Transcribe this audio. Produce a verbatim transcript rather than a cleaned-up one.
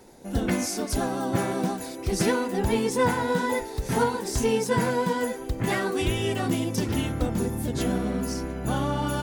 The mistletoe, 'cause you're the reason for the season. Now we don't need to keep up with the Joes. Oh.